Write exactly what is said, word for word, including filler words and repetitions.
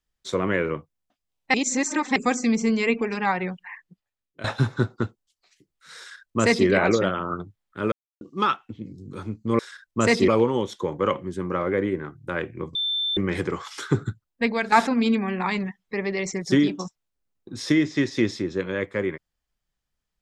Solo la metro. Eh, io se strofe forse mi segnerei quell'orario, Ma se ti sì, dai, piace. allora, allora- ma, non- ma Se sì, ti la conosco, però mi sembrava carina. Dai, lo in metro. l'hai guardato un minimo online per vedere se è il tuo Sì, tipo. sì, sì, sì, sì, se- è carina.